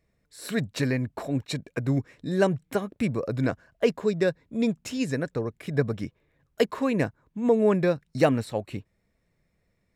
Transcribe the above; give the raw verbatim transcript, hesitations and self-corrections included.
Switzerland ꯈꯣꯡꯆꯠ ꯑꯗꯨ ꯂꯝꯇꯥꯛꯄꯤꯕ ꯑꯗꯨꯅ ꯑꯩꯈꯣꯏꯗ ꯅꯤꯡꯊꯤꯖꯅ ꯇꯧꯔꯛꯈꯤꯗꯕꯒꯤ ꯑꯩꯈꯣꯏꯅ ꯃꯉꯣꯟꯗ ꯌꯥꯝꯅ ꯁꯥꯎꯈꯤ ꯫